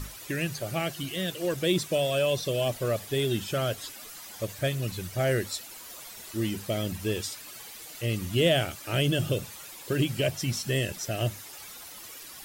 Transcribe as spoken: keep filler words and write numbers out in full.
If you're into hockey and or baseball, I also offer up daily shots of Penguins and Pirates, where you found this. And yeah, I know, pretty gutsy stance, huh?